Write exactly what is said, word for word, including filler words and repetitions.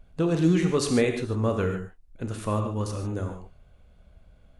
No allusion was made to the mother, and the father was unknown.